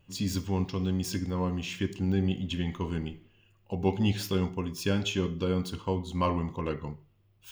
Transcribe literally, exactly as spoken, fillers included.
ci z włączonymi sygnałami świetlnymi i dźwiękowymi. Obok nich stoją policjanci oddający hołd zmarłym kolegom.